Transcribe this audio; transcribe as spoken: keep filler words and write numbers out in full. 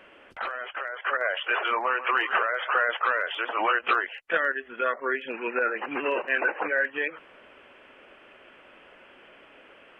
Crash, crash, crash. This is Alert three. Crash, crash, crash. This is Alert three. Tower, this is Operations with Alex Hilo and the C R J.